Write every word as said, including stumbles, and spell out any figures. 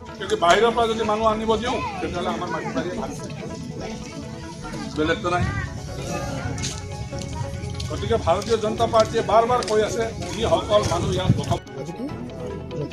क्योंकि बाहर पर जो मानु आनब दिव आम माटी पारि बेलेग तो ना गति भारतीय जनता पार्टी बार बार कै आसे जिसकल मानु इतना